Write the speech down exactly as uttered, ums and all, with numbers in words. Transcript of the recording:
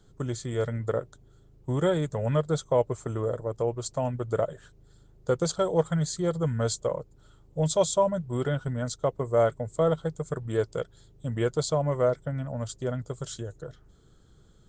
polisieering druk. Boere het honderde skape verloor wat hul bestaan bedreig. Dit is georganiseerde misdaad. Ons sal saam met boere en gemeenskappe werk om veiligheid te verbeter en beter samewerking en ondersteuning te verseker.